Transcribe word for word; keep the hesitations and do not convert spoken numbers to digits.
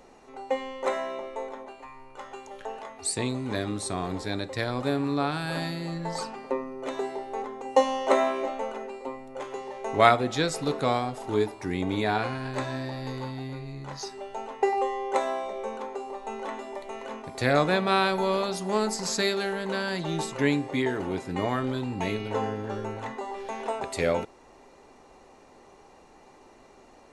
Sing them songs and I tell them lies, while they just look off with dreamy eyes. I tell them I was once a sailor and I used to drink beer with Norman Mailer. I tell them